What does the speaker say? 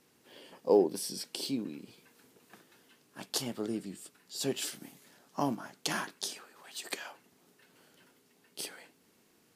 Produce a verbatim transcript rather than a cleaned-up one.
Oh, this is Kiwi. I can't believe you've searched for me. Oh my God, Kiwi, where'd you go?